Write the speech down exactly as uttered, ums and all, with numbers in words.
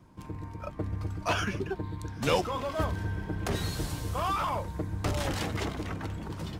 Nope. Go, go, go! Go!